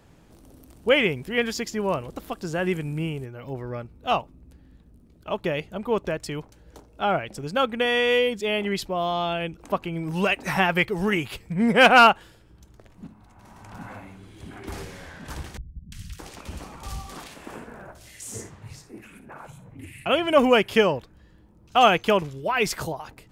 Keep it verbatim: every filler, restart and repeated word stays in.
Waiting, three hundred sixty-one. What the fuck does that even mean in their overrun? Oh. Okay, I'm cool with that too. Alright, so there's no grenades, and you respawn. Fucking let havoc wreak. I don't even know who I killed. Oh, I killed Wiseclock.